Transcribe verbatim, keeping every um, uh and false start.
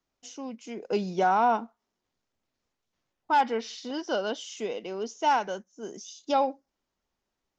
数据，哎呀，画着死者的血流下的字消。